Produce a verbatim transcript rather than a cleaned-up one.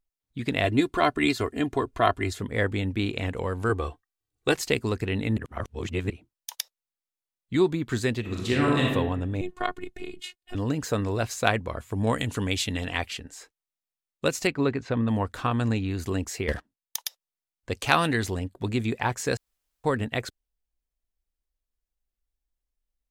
You can add new properties or import properties from Airbnb and or Vrbo. Let's take a look at an activity. You will be presented with general info on the main property page and links on the left sidebar for more information and actions. Let's take a look at some of the more commonly used links here. The Calendars link will give you access to import and export